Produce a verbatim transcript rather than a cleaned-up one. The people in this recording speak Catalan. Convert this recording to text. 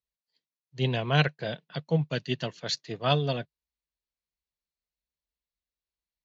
Dinamarca ha competit al Festival de la